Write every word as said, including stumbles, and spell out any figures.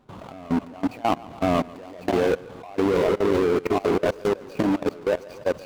um, downtown. Um, the audio earlier, residents, human rights, that's